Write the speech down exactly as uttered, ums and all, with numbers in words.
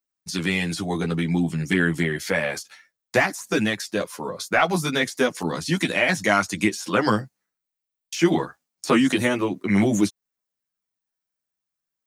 ends who are going to be moving very, very fast. That's the next step for us. That was the next step for us. You can ask guys to get slimmer, sure, so you can handle and move with